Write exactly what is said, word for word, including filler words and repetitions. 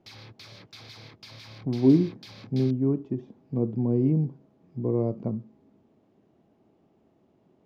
Вы смеетесь над моим братом.